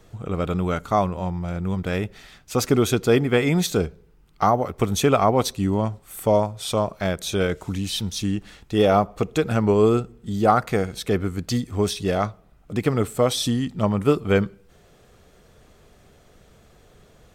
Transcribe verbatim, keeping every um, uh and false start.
eller hvad der nu er krav om nu om dagen, så skal du sætte dig ind i hver eneste arbejde, potentielle arbejdsgiver, for så at uh, kunne ligesom sige, det er på den her måde, jeg kan skabe værdi hos jer. Og det kan man jo først sige, når man ved, hvem